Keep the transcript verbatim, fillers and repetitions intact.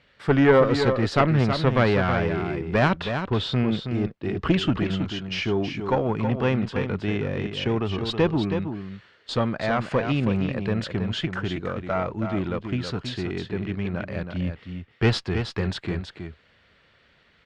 For lige at sætte det i sammenhæng, så var jeg vært på sådan et prisuddelingsshow i går inde i Bremen Teater. Det er et show, der hedder Steppeulven, som er foreningen af danske musikkritikere, der uddeler priser til dem, de mener er de bedste danske